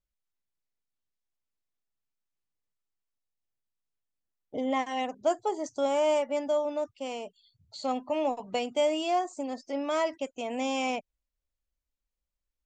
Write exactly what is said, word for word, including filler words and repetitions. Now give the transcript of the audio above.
La verdad, pues estuve viendo uno que son como veinte días, si no estoy mal, que tiene